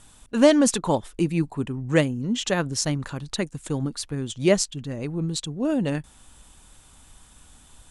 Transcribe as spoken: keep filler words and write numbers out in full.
Then, Mister Koff, if you could arrange to have the same cutter take the film exposed yesterday with Mister Werner,